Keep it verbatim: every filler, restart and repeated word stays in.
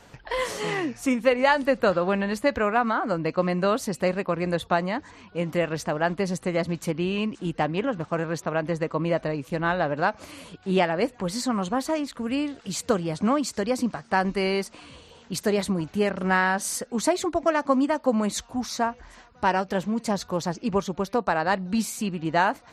Sinceridad ante todo. Bueno, en este programa, donde comen dos, estáis recorriendo España entre restaurantes estrellas Michelin y también los mejores restaurantes de comida tradicional, la verdad. Y a la vez, pues eso, nos vas a descubrir historias, ¿no? Historias impactantes, historias muy tiernas. Usáis un poco la comida como excusa para otras muchas cosas y, por supuesto, para dar visibilidad